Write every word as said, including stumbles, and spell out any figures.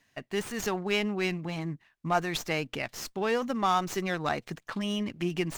This is a win-win-win Mother's Day gift. Spoil the moms in your life with clean, vegan